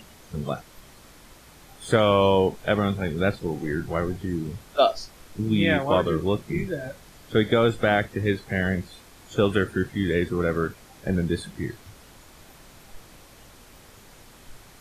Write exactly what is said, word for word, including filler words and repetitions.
and black. So everyone's like, that's a little weird. Why would you Us. leave yeah, Father of Loki? Do that? So he goes back to his parents, chills there for a few days or whatever, and then disappears.